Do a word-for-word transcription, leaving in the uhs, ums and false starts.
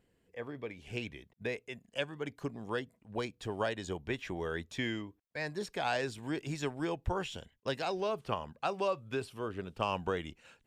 everybody hated. They it, everybody couldn't wait, wait to write his obituary to, man, this guy is re- he's a real person. Like, I love Tom. I love this version of Tom Brady.